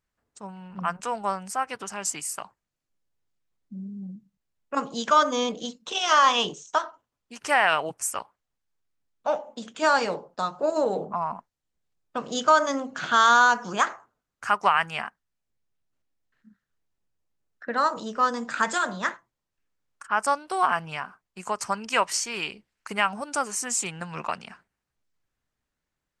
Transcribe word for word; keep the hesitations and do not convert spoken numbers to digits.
좀 안 음. 좋은 건 싸게도 살 수 있어. 음. 그럼 이거는 이케아에 있어? 이케아에 없어. 어, 이케아에 없다고? 어, 그럼 이거는 가구야? 가구 아니야. 그럼 이거는 가전이야? 가전도 아니야. 이거 전기 없이 그냥 혼자서 쓸 수 있는 물건이야.